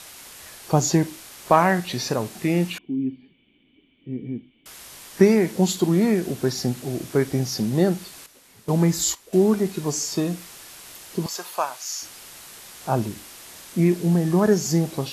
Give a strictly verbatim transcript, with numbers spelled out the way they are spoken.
fazer parte, ser autêntico e, e ter, construir o, o pertencimento é uma escolha que você, que você faz ali. E o melhor exemplo,